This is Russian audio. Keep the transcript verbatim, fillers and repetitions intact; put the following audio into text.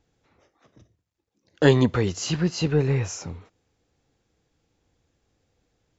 а не пойти бы тебе лесом